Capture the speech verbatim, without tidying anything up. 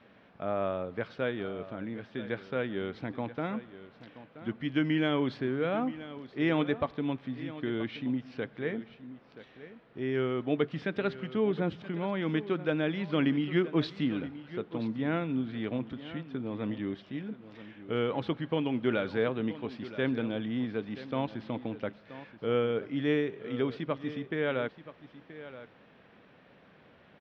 à Versailles, euh, enfin l'université de Versailles-Saint-Quentin, depuis deux mille un au C E A et en département de physique euh, chimie de Saclay, et euh, bon, bah, qui s'intéresse plutôt aux instruments et aux méthodes d'analyse dans les milieux hostiles. Ça tombe bien, nous irons tout de suite dans un milieu hostile, euh, en s'occupant donc de lasers, de microsystèmes, d'analyse à distance et sans contact. Euh, il, est, il a aussi participé à la